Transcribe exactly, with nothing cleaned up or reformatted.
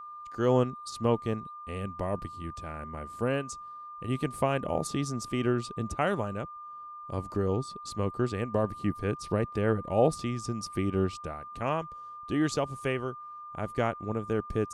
grilling, smoking, and barbecue time, my friends. And you can find All Seasons Feeder's entire lineup of grills, smokers, and barbecue pits right there at all seasons feeders dot com. Do yourself a favor. I've got one of their pits